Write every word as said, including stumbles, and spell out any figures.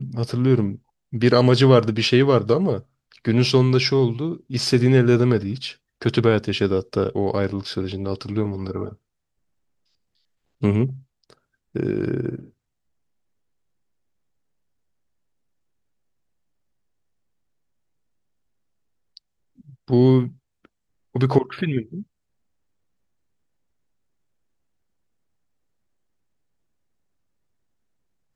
Hatırlıyorum. Bir amacı vardı, bir şeyi vardı ama günün sonunda şu oldu. İstediğini elde edemedi hiç. Kötü bir hayat yaşadı hatta o ayrılık sürecinde. Hatırlıyorum onları ben. Hı hı. Ee, bu, bu bir korku filmi mi?